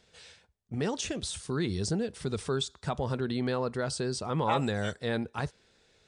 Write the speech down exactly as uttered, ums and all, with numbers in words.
MailChimp's free, isn't it, for the first couple hundred email addresses? I'm on there, and I